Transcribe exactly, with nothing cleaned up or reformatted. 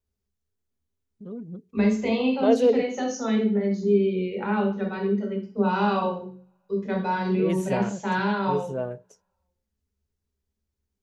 Uhum. Mas tem aquelas Mas ele diferenciações, né, de, ah, o trabalho intelectual, o trabalho exato, braçal. exato.